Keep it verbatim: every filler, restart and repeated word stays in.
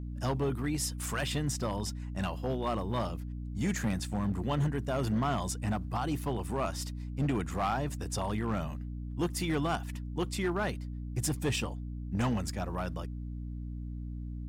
elbow grease, fresh installs, and a whole lot of love, you transformed one hundred thousand miles and a body full of rust into a drive that's all your own. Look to your left. Look to your right. It's official. No one's got a ride like